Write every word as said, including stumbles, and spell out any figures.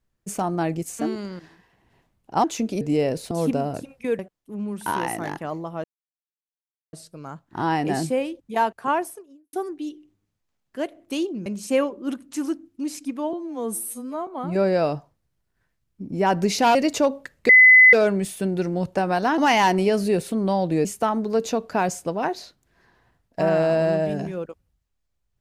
insanlar gitsin. Hmm. Ama çünkü diye sonra da Kim kim görüp umursuyor aynen sanki Allah aşkına. E aynen şey ya Carson insanı bir garip değil mi? Hani şey o ırkçılıkmış gibi olmasın ama. yo yo ya dışarıları çok gö- görmüşsündür muhtemelen ama yani yazıyorsun ne oluyor? İstanbul'da çok Karslı var. Ha onu Ee, bilmiyorum.